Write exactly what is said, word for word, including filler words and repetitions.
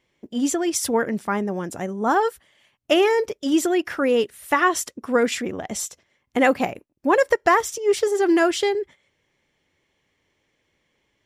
easily sort and find the ones I love, and easily create fast grocery list. And okay, one of the best uses of Notion